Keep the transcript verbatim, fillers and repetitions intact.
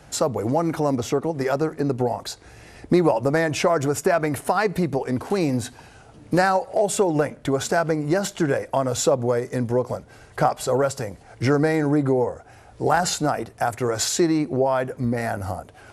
subway, one in Columbus Circle, the other in the Bronx. Meanwhile, the man charged with stabbing five people in Queens now also linked to a stabbing yesterday on a subway in Brooklyn. Cops arresting Jermaine Rigor last night after a citywide manhunt.